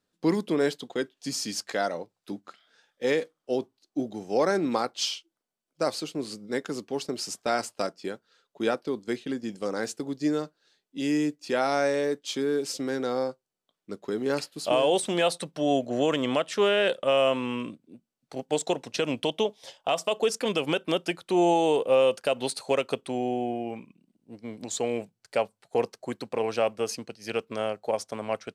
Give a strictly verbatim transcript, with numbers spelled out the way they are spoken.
първото нещо, което ти си изкарал тук, е от уговорен матч. Да, всъщност, нека започнем с тая статия, която е от две хиляди и дванадесета година и тя е, че сме на... На кое място сме? А, осмо място по уговорени матчове, ам, по, по-скоро по чернотото. Аз това, което искам да вметна, тъй като а, така, доста хора като особено така, хората, които продължават да симпатизират на класата на мачовете